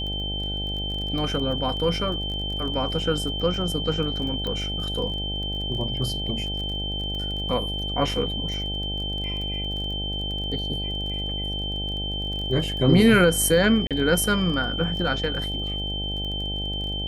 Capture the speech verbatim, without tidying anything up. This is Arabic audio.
اتناشر ل اربعتاشر، اربعتاشر ل ستاشر، ستاشر ل تمنتاشر. اختار. اربعتاشر ستاشر. غلط. عشرة ل اتناشر. مين الرسام اللي رسم لوحة العشاء الأخير؟